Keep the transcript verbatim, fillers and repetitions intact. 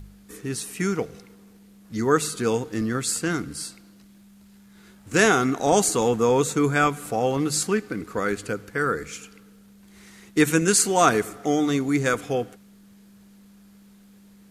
is futile. You are still in your sins. Then also those who have fallen asleep in Christ have perished. If in this life only we have hope